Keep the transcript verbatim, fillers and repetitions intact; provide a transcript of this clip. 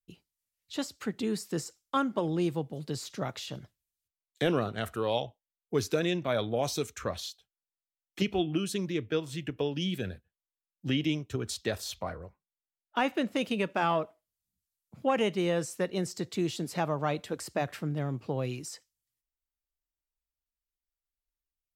just produced this unbelievable destruction. Enron, after all, was done in by a loss of trust. People losing the ability to believe in it, leading to its death spiral. I've been thinking about what it is that institutions have a right to expect from their employees.